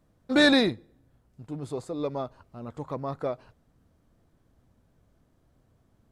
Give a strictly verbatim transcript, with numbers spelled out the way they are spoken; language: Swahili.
mbili Mtume swalla sallama anatoka Maka